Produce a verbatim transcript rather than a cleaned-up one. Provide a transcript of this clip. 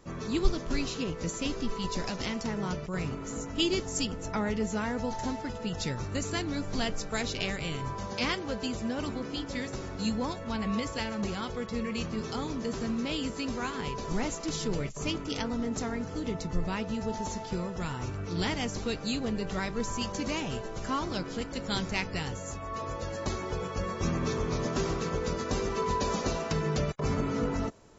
You will appreciate the safety feature of anti-lock brakes. Heated seats are a desirable comfort feature. The sunroof lets fresh air in. And with these notable features, you won't want to miss out on the opportunity to own this amazing ride. Rest assured, safety elements are included to provide you with a secure ride. Let us put you in the driver's seat today. Call or click to contact us.